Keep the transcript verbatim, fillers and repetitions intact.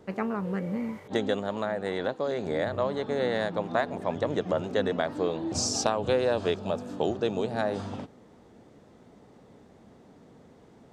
ở trong lòng mình. Chương trình hôm nay thì rất có ý nghĩa đối với cái công tác phòng chống dịch bệnh trên địa bàn phường. Sau cái việc mà phủ tiêm mũi hai